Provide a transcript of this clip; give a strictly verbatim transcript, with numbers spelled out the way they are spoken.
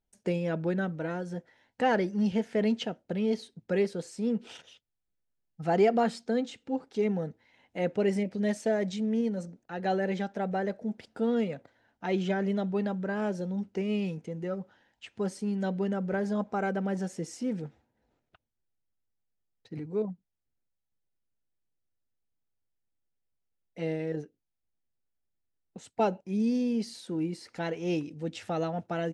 Tem a Boi na Brasa. Cara, em referente a preço, preço assim, varia bastante porque, mano, é, por exemplo, nessa de Minas, a galera já trabalha com picanha. Aí já ali na Boi na Brasa não tem, entendeu? Tipo assim, na Boi na Brasa é uma parada mais acessível. Se ligou? É, os pa... Isso, isso, cara. Ei, vou te falar uma parada.